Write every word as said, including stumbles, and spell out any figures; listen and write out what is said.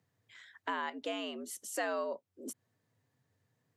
uh, games. So